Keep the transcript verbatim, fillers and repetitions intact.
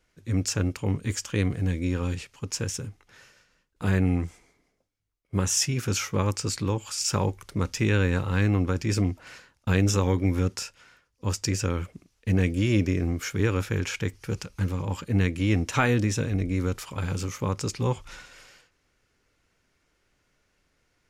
im Zentrum extrem energiereiche Prozesse. Ein massives schwarzes Loch saugt Materie ein und bei diesem Einsaugen wird aus dieser Energie, die im Schwerefeld steckt, wird einfach auch Energie, ein Teil dieser Energie wird frei. Also schwarzes Loch